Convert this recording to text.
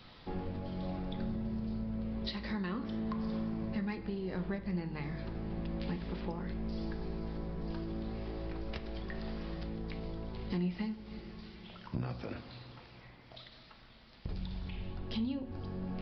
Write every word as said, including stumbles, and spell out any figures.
Check her mouth. There might be a ribbon in there, like before. Anything? Nothing. Can you